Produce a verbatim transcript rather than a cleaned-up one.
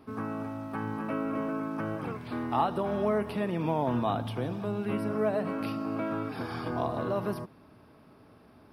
I don't work anymore, my trimble is a wreck. All of us